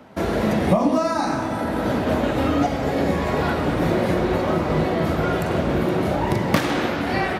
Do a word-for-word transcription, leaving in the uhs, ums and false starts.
Vamos lá!